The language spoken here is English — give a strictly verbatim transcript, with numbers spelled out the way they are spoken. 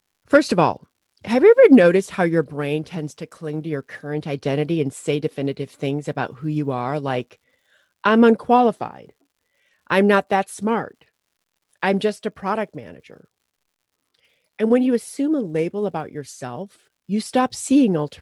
First of all, have you ever noticed how your brain tends to cling to your current identity and say definitive things about who you are, like, I'm unqualified, I'm not that smart, I'm just a product manager? And when you assume a label about yourself, you stop seeing